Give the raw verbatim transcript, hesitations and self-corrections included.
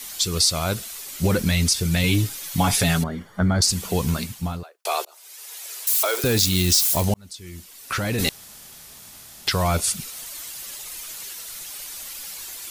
suicide, what it means for me, my family, and most importantly, my late father. Over those years, I wanted to create an drive